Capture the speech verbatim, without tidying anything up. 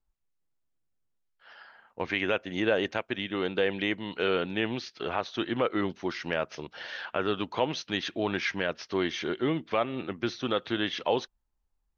Und wie gesagt, in jeder Etappe, die du in deinem Leben äh, nimmst, hast du immer irgendwo Schmerzen. Also du kommst nicht ohne Schmerz durch. Äh, Irgendwann bist du natürlich